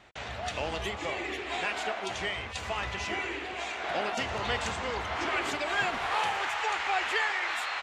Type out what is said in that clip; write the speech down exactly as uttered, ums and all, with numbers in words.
Oladipo matched up with James. Five to shoot. Oladipo makes his move. Drives to the rim. Oh, it's blocked by James.